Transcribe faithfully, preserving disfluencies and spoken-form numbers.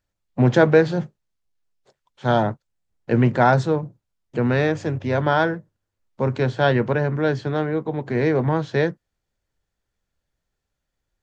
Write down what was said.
Muchas veces, o sea, en mi caso, yo me sentía mal porque, o sea, yo, por ejemplo, le decía a un amigo como que, hey, vamos a hacer